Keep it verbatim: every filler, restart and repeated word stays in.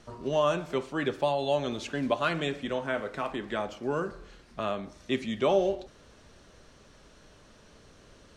One, feel free to follow along on the screen behind me if you don't have a copy of God's Word. Um, if you don't,